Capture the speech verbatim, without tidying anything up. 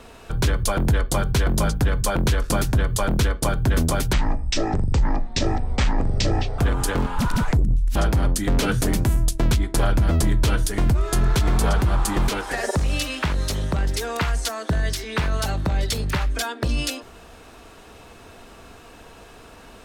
Trepa, trepa, trepa, trepa, trepa, trepa, trepa, trepa, trepa. Kana people sing, you kana people sing, you kana people sing. Bateu a saudade, ela vai ligar pra mim.